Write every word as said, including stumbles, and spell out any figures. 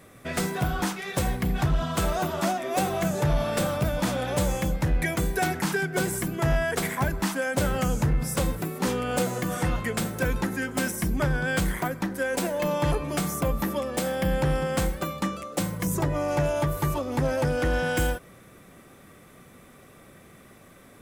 قمت اكتب اسمك حتى انا مصفى، قمت اكتب اسمك حتى انا مصفى صفى.